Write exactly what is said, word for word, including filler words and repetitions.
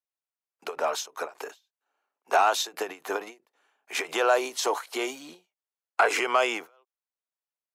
dodal Sokrates. Dá se tedy tvrdit, že dělají, co chtějí a že mají